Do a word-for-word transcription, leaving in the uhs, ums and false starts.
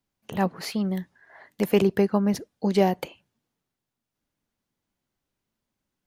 La bocina, de Felipe Gómez Ullate.